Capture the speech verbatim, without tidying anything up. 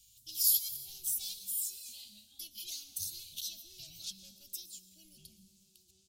Ils suivront celle-ci depuis un train qui roulera aux côtés du peloton.